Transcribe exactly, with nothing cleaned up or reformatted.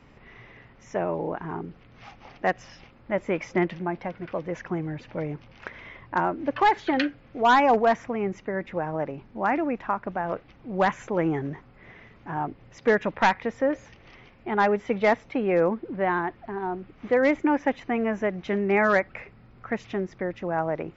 So um, that's, that's the extent of my technical disclaimers for you. Um, the question, why a Wesleyan spirituality? Why do we talk about Wesleyan um, spiritual practices? And I would suggest to you that um, there is no such thing as a generic Christian spirituality.